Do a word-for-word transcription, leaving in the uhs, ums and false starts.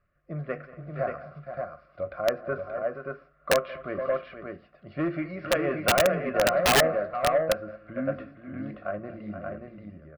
Im sechsten Vers. Dort heißt es, heißt es Gott spricht. Gott spricht. Ich will für Israel sein wie der Traum, dass es blüht wie eine Lilie.